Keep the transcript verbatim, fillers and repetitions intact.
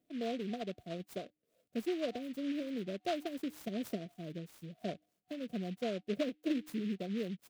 没有礼貌的跑走。可是如果当今天你的对象是小小孩的时候，那你可能就不会顾及你的面子，